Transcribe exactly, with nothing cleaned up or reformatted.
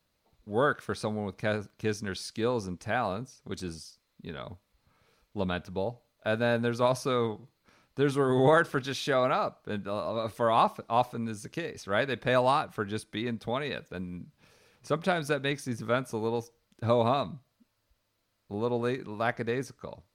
work for someone with Kisner's skills and talents, which is, you know, lamentable. And then there's also there's a reward for just showing up, and uh, for often often is the case, right? They pay a lot for just being twentieth, and sometimes that makes these events a little ho hum, a little lackadaisical.